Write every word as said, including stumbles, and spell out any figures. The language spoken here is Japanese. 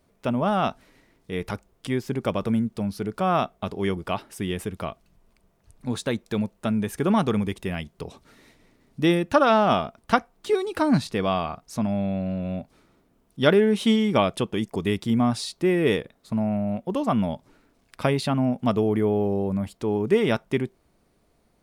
たのは、えー、卓球するかバドミントンするか、あと泳ぐか水泳するかをしたいって思ったんですけど、まあどれもできてないと。でただ卓球に関してはそのやれる日がちょっといっこできまして、そのお父さんの会社の、まあ、同僚の人でやってる